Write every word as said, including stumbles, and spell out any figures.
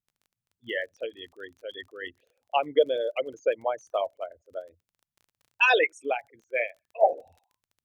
Yeah, totally agree. Totally agree. I'm gonna I'm gonna say my star player today, Alex Lacazette. Oh,